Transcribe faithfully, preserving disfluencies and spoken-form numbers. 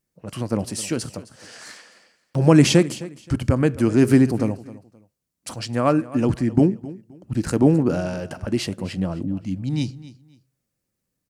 On a tous un talent, c'est sûr et certain. Pour moi, l'échec peut te permettre de révéler ton talent. Parce qu'en général, là où tu es bon, où tu es très bon, bah, tu n'as pas d'échec en général, ou des mini.